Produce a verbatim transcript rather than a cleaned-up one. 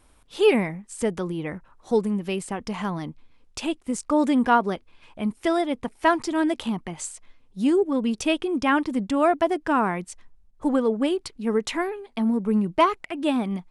"Here," said the leader, holding the vase out to Helen. "Take this golden goblet and fill it at the fountain on the campus. You will be taken down to the door by the guards, who will await your return and will bring you back again."